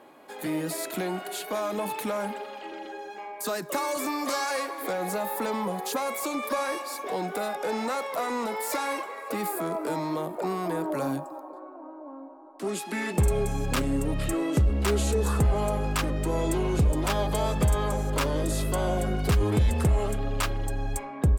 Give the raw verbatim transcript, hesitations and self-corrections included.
Wie es klingt, ich war noch klein. zweitausenddrei, Fernseher flimmert, schwarz und weiß und erinnert an eine Zeit, die für immer in mir bleibt. Пусть бегут неуклюже, пусть ухват и по лужам, а вода по асфальту рекой.